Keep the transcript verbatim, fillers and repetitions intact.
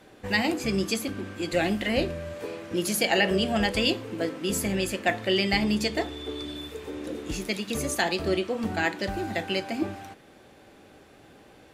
ना है इसे नीचे से ये जॉइंट रहे, नीचे से अलग नहीं होना चाहिए, बस बीच से हमें इसे कट कर लेना है नीचे तक। तो इसी तरीके से सारी तोरी को हम काट करके रख लेते हैं।